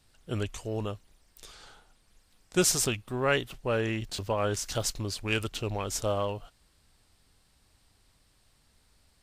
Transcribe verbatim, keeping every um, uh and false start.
in the corner. This is a great way to advise customers where the termites are.